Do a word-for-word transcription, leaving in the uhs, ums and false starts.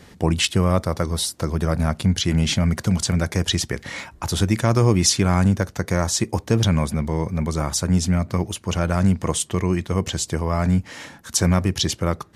políšťovat a tak ho, tak ho dělat nějakým příjemnějším a my k tomu chceme také přispět. A co se týká toho vysílání, tak také asi otevřenost nebo, nebo zásadní změna toho uspořádání prostoru i toho přestěhování chceme, aby přispěla k